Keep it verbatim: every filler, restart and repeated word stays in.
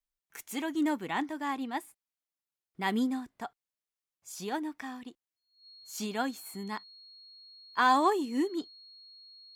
くつろぎのブランドがあります。波の音、潮の香り、白い砂、青い海。